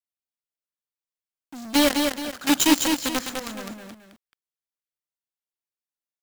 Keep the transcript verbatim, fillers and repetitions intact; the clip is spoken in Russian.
Сбер, включи телефон.